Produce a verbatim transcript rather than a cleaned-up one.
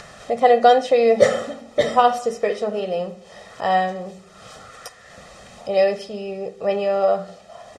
we've kind of gone through the path to spiritual healing. Um, you know, if you, when you're